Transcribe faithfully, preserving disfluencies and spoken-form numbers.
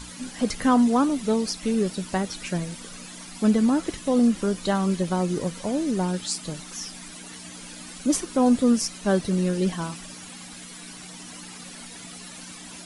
had come one of those periods of bad trade, when the market falling brought down the value of all large stocks. Mister Thornton's fell to nearly half.